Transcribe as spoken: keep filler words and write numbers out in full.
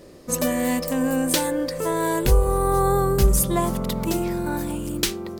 Letters and hellos left behind.